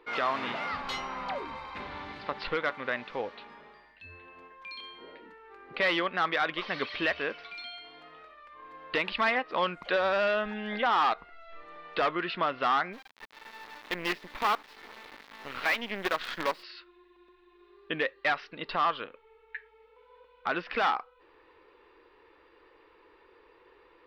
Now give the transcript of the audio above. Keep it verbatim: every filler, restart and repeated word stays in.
Ja auch nicht. Es verzögert nur deinen Tod. Okay, hier unten haben wir alle Gegner geplättet. Denke ich mal jetzt. Und, ähm, ja. Da würde ich mal sagen, im nächsten Part reinigen wir das Schloss in der ersten Etage. Alles klar.